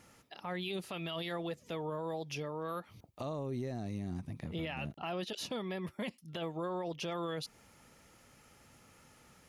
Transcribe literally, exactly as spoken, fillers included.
Are you familiar with the rural juror? Oh, yeah, yeah, I think I've heard Yeah, that. I was just remembering the rural jurors.